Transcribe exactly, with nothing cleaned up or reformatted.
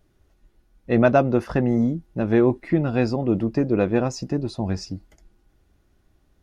Et madame de Frémilly n'avait aucune raison de douter de la véracité de son récit.